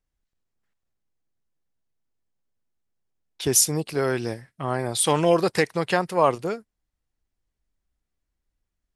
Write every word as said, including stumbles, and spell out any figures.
Kesinlikle öyle. Aynen. Sonra orada Teknokent vardı.